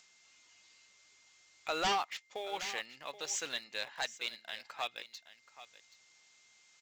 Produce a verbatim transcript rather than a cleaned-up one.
A large portion of the cylinder had been uncovered.